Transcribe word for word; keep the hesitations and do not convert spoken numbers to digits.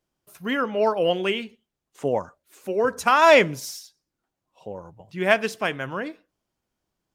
three or more only? Four. Four times. Horrible. Do you have this by memory?